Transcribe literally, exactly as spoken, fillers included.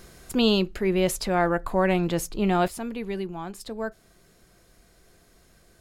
Me previous to our recording, just, you know, if somebody really wants to work